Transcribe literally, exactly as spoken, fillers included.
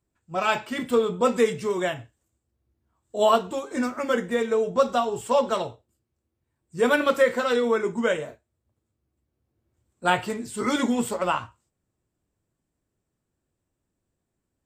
maraakiibtoodu badday joogaan oo hadduu inuu Cumar Geelle uu badda uu soo galo Yemen ma tay karayo waa la gubayaa laakiin Sacuudigu u socdaa